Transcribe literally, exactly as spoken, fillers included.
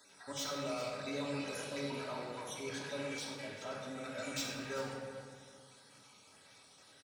وصلى اليوم الاثنين أو في خلال الأسبوع القادم إلى أمس اليوم